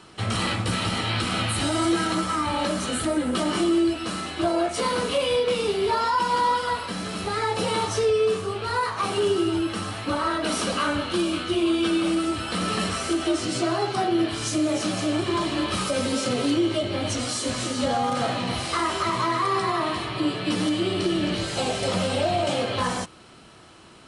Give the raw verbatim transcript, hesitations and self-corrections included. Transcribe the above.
现在心情好比再闭上一点那继续自由啊啊啊咦咦咦哎哎哎